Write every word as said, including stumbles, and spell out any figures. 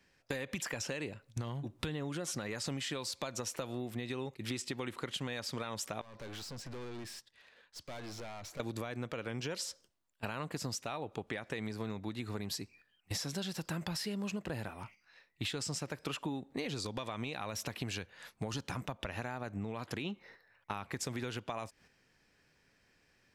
To je epická séria. No. Úplne úžasná. Ja som išiel spať za stavu v nedeľu, keď vy ste boli v krčme, ja som ráno vstával, takže som si dovolil ísť spať za stavu dva jedna pre Rangers. A ráno, keď som stál, po piatej mi zvonil budík, hovorím si, mne sa zdá, že tá Tampa si aj možno prehrala. Išiel som sa tak trošku, nie že s obavami, ale s takým, že môže Tampa prehrávať nula tri. A keď som videl, že Palác